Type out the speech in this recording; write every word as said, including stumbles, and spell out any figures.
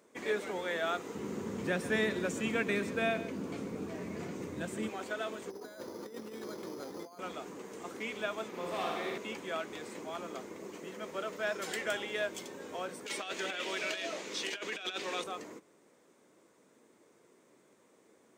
Test हो गए यार, जैसे लस्सी का टेस्ट है, लस्सी माशाल्लाह मशहूर है, सेम ये भी मशहूर है सुभान अल्लाह। अखीर लेवल मज़ा आ गया, ठीक यार टेस्ट सुभान अल्लाह। बीच में बर्फ़ है, रबड़ी डाली है और इसके साथ जो है वो इन्होंने शीरा भी डाला है थोड़ा सा।